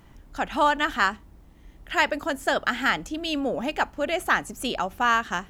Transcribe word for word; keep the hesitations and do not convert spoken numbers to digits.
ขอโทษนะคะใครเป็นคนเสิร์ฟอาหารที่มีหมูให้กับผู้โดยสารสิบสี่อัลฟาคะ